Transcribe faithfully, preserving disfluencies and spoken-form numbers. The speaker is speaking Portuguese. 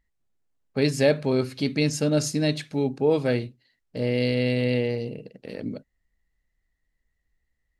Pois é, pô, eu fiquei pensando assim, né? Tipo, pô, velho, é... é,